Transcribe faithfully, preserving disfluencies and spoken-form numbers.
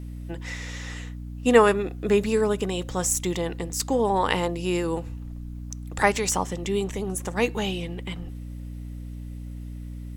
you know, maybe you're like an A plus student in school and you pride yourself in doing things the right way and, and